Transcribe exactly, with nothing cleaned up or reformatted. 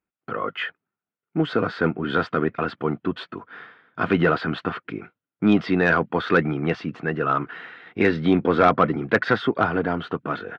Proč? Musela jsem už zastavit alespoň tuctu a viděla jsem stovky. Nic jiného poslední měsíc nedělám. Jezdím po západním Texasu a hledám stopaře.